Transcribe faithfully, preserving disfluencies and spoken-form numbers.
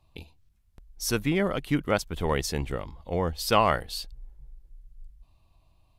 Severe acute respiratory syndrome, or SARS.